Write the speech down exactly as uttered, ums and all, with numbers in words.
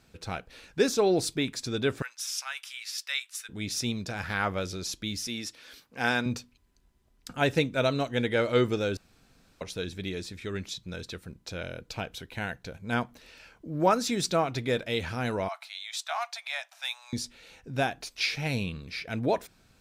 type. This all speaks to the different psyche states that we seem to have as a species, and I think that I'm not going to go over those. Watch those videos if you're interested in those different uh, types of character. Now, once you start to get a hierarchy, you start to get things that change, and what